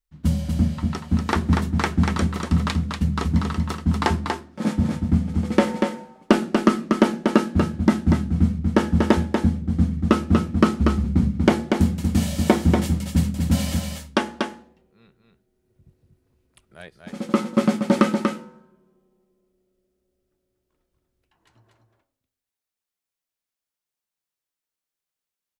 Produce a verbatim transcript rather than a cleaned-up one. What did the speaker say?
Nice, nice.